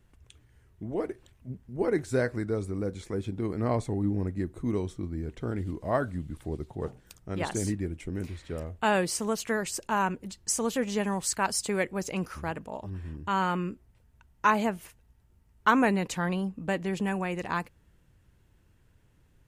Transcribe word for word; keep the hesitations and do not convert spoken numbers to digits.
What what exactly does the legislation do? And also, we want to give kudos to the attorney who argued before the court. I understand yes. he did a tremendous job. Oh, Solicitor um, Solicitor General Scott Stewart was incredible. Mm-hmm. Um, I have, I'm an attorney, but there's no way that I